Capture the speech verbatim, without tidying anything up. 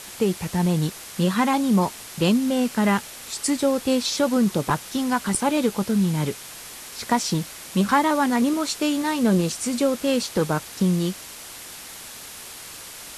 っていたために、三原にも連盟から出場停止処分と罰金が課されることになる。しかし、三原は何もしていないのに出場停止と罰金に。